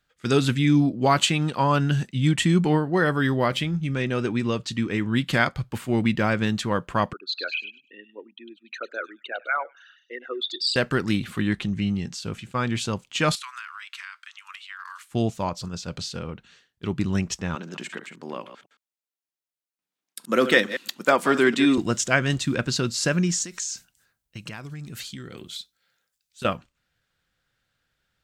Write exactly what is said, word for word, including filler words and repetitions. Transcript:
For those of you watching on YouTube or wherever you're watching, you may know that we love to do a recap before we dive into our proper discussion. And what we do is we cut that recap out and host it separately for your convenience. So if you find yourself just on that recap and you want to hear our full thoughts on this episode, it'll be linked down in the description below. But okay, without further ado, let's dive into episode seventy-six, A Gathering of Heroes. So,